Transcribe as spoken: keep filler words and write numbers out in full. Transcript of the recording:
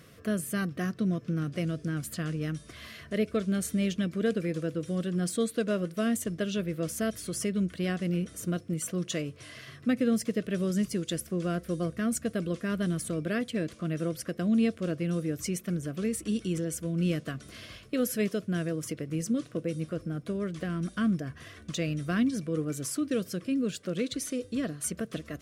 за датумот на Денот на Австралија. Рекордна снежна бура доведува до вонредна состојба во дваесет држави во САД со седум пријавени смртни случаи. Македонските превозници учествуваат во балканската блокада на сообраќајот кон Европската унија поради новиот систем за влез и излез во унијата. И во светот на велосипедизмот, победникот на Tour Down Under, Джейн Вајн, зборува за судирот со кенгур што речиси ја расипа трката.